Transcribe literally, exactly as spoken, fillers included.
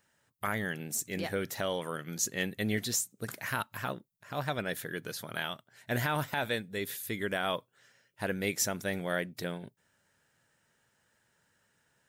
irons in yeah. hotel rooms, and, and you're just like, how how how haven't I figured this one out? And how haven't they figured out how to make something where I don't